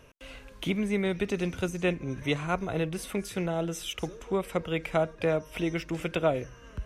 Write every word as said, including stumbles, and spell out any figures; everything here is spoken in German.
Geben Sie mir bitte den Präsidenten. Wir haben ein dysfunktionales Strukturfabrikat der Pflegestufe drei.